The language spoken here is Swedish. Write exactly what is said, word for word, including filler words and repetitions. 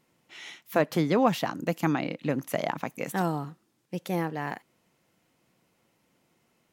för tio år sedan. Det kan man ju lugnt säga faktiskt. Ja, vilken jävla...